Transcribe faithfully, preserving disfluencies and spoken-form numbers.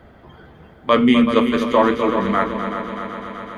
by means of historical dramatic